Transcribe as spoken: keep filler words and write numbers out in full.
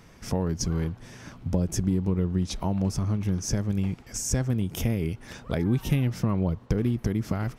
forward to it. But to be able to reach almost one hundred seventy K, like we came from what, thirty, thirty-five